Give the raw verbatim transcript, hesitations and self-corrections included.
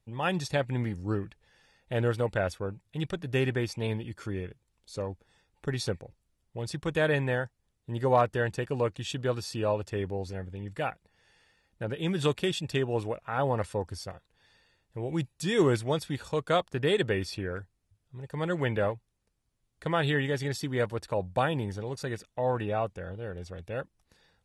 Mine just happened to be root, and there's no password, and you put the database name that you created. So pretty simple. Once you put that in there, and you go out there and take a look, you should be able to see all the tables and everything you've got. Now, the image location table is what I want to focus on. And what we do is once we hook up the database here, I'm going to come under Window, come out here. You guys are going to see we have what's called bindings, and it looks like it's already out there. There it is right there.